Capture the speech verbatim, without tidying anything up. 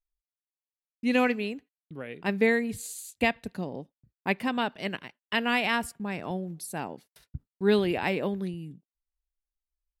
You know what I mean? Right. I'm very skeptical. I come up and I, and I ask my own self. Really, I only